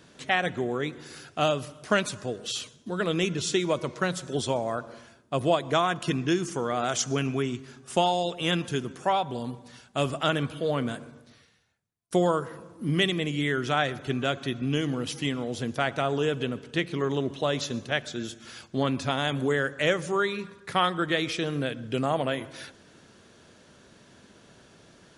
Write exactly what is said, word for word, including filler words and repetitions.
category of principles. We're going to need to see what the principles are of what God can do for us when we fall into the problem of unemployment. For many, many years, I have conducted numerous funerals. In fact, I lived in a particular little place in Texas one time where every congregation, denomination,